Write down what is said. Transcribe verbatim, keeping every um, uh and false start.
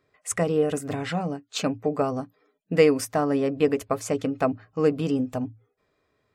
Скорее раздражала, чем пугала. Да и устала я бегать по всяким там лабиринтам.